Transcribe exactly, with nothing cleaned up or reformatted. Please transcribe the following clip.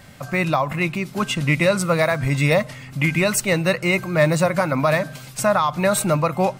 पे लॉटरी की कुछ डिटेल्स वगैरह भेजी है। डिटेल्स के अंदर एक मैनेजर का नंबर है। सर आपने उस नंबर को